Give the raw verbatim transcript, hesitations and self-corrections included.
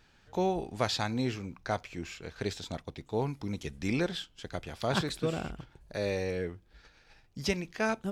βασανίζουν κάποιους χρήστες ναρκωτικών που είναι και dealers σε κάποια φάση. Άξ, τώρα... ε, γενικά